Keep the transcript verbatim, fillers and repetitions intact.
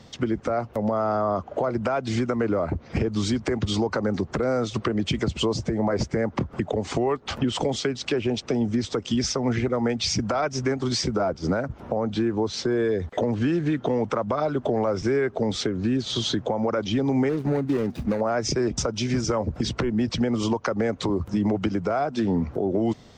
possibilitar uma qualidade de vida melhor, reduzir o tempo de deslocamento do trânsito, permitir que as pessoas tenham mais tempo e conforto. E os conceitos que a gente tem visto aqui são geralmente cidades dentro de cidades, né? Onde você convive com o trabalho, com o lazer, com os serviços e com a moradia no mesmo ambiente. Não há essa divisão. Isso permite menos deslocamento e mobilidade ou